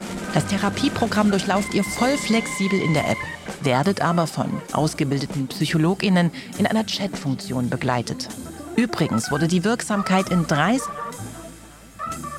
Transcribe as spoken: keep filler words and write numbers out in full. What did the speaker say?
Das Therapieprogramm durchlauft ihr voll flexibel in der App, werdet aber von ausgebildeten PsychologInnen in einer Chatfunktion begleitet. Übrigens wurde die Wirksamkeit in dreißig